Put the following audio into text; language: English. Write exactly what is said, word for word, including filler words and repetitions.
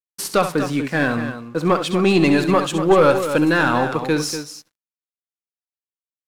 stuff as you can, as much meaning, as much worth for now, because